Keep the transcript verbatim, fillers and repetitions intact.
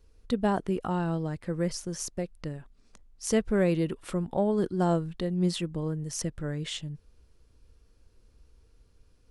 about the isle like a restless spectre, separated from all it loved and miserable in the separation.